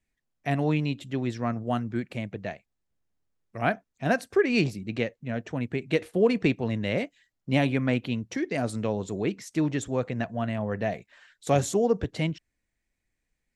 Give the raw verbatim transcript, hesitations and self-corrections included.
and all you need to do is run one boot camp a day, right? And that's pretty easy to get, you know, twenty, get forty people in there. Now you're making two thousand dollars a week, still just working that one hour a day. So I saw the potential